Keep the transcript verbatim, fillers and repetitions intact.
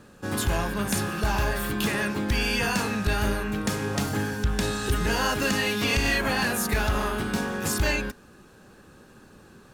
Twelve months of life can't be undone. Another year has gone.